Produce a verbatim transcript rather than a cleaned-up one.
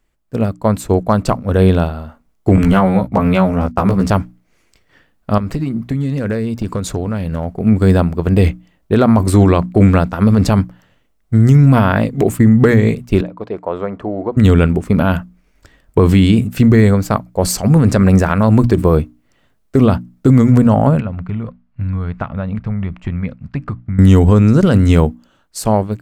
Tức là con số quan trọng ở đây là cùng nhau, bằng nhau là tám mươi phần trăm. À, thế thì tuy nhiên ở đây thì con số này nó cũng gây ra một cái vấn đề. Đấy là mặc dù là cùng là tám mươi phần trăm, nhưng mà ấy, bộ phim B ấy, thì lại có thể có doanh thu gấp nhiều lần bộ phim A. Bởi vì phim B không sao, có sáu mươi phần trăm đánh giá nó ở mức tuyệt vời. Tức là tương ứng với nó ấy, là một cái lượng người tạo ra những thông điệp truyền miệng tích cực nhiều hơn rất là nhiều so với